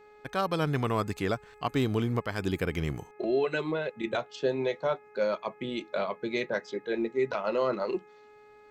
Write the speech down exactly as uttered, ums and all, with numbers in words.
කා බලන්නේ මොනවද කියලා අපි මුලින්ම පැහැදිලි කරගෙනමු. ඕනම ඩිඩක්ෂන් එකක් අපි අපගේ ටැක්ස් රිටර්න් එකේ දානවා නම්